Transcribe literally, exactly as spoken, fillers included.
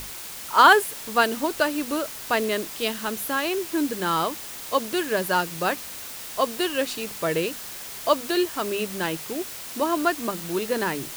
آز ونہو تۄہہِ بہٕ پننٮ۪ن کینٛہہ ہمساین ہُنٛد ناو عبدالرزاق بٹ، عبدالرشید پڑے، عبدالحمید نایکوٗ، محمد مقبول گنایی۔